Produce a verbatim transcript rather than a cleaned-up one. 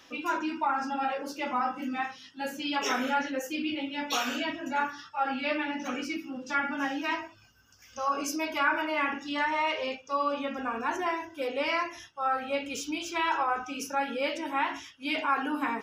खाती हूँ पाँच वाले। उसके बाद फिर मैं लस्सी या पानी, आज लस्सी भी नहीं है, पानी है ठंडा। और ये मैंने थोड़ी सी फ्रूट चाट बनाई है। तो इसमें क्या मैंने ऐड किया है, एक तो ये बनानास है, केले हैं, और ये किशमिश है, और तीसरा ये जो है ये आलू है।